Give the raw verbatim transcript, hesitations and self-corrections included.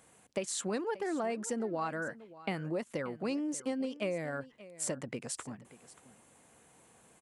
They swim with their legs in the water and with their wings in the air, said the biggest one.